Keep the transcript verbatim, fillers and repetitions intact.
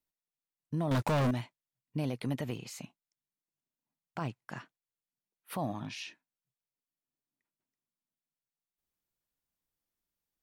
nolla kolme neljäkymmentäviisi. Paikka. Fonge.